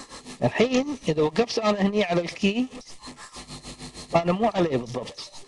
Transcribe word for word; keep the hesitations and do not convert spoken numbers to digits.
الحين اذا وقفت انا هني على الكي انا مو عليه بالضبط،